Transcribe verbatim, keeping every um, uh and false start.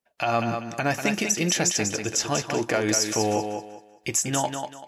Um, and I think it's interesting that the title goes for, it's not